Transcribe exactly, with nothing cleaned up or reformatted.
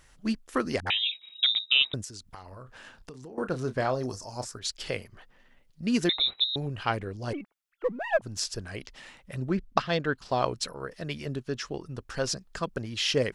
Weep for the Prince's power. The Lord of the Valley with offers came. Neither moon hide her light tonight, and weep behind her clouds or any individual in the present company's shade.